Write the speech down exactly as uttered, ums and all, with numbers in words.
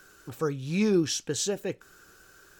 for you specific